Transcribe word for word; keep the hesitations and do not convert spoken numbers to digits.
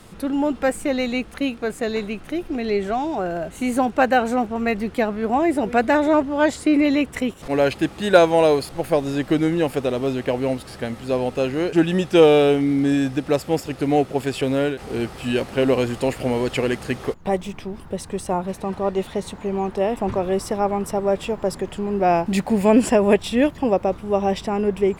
Tout le monde passait à l'électrique, passait à l'électrique, mais les gens, euh, s'ils n'ont pas d'argent pour mettre du carburant, ils n'ont pas d'argent pour acheter une électrique. On l'a acheté pile avant là aussi pour faire des économies en fait à la base de carburant parce que c'est quand même plus avantageux. Je limite euh, mes déplacements strictement aux professionnels et puis après le reste du temps je prends ma voiture électrique quoi. Pas du tout parce que ça reste encore des frais supplémentaires. Il faut encore réussir à vendre sa voiture parce que tout le monde va du coup vendre sa voiture. On va pas pouvoir acheter un autre véhicule